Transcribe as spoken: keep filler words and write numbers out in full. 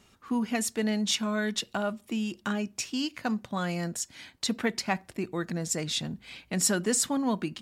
who has been in charge of the I T compliance to protect the organization. And so this one will be